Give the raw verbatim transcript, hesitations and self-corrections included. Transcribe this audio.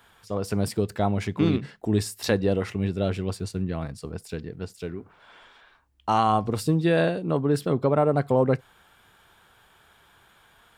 Psal es em esky od kámoše kvůli, mm. kvůli středě, došlo mi, že teda, že vlastně jsem dělal něco ve středě, ve středu. A prosím tě, no byli jsme u kamaráda na Clouda.